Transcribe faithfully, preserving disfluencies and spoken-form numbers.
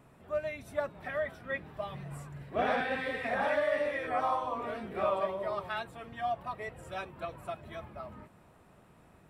Bullies, you perish rig bums. Way, hey, roll and go. Take your hands from your pockets and don't suck your thumb.